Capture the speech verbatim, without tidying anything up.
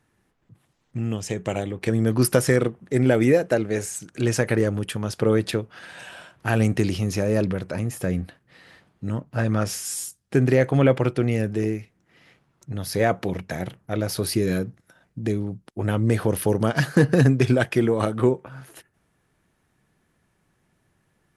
No sé, para lo que a mí me gusta hacer en la vida, tal vez le sacaría mucho más provecho a la inteligencia de Albert Einstein, ¿no? Además, tendría como la oportunidad de, no sé, aportar a la sociedad de u- una mejor forma de la que lo hago.